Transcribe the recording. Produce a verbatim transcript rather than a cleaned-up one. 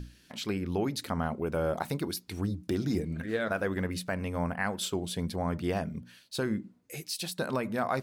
Actually, Lloyd's come out with a, I think it was three billion dollars yeah. that they were going to be spending on outsourcing to I B M. So it's just like, yeah, I